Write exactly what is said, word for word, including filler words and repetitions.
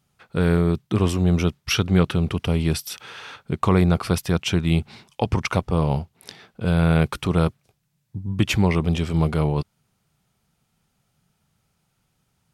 Rozumiem, że przedmiotem tutaj jest kolejna kwestia, czyli oprócz K P O, które być może będzie wymagało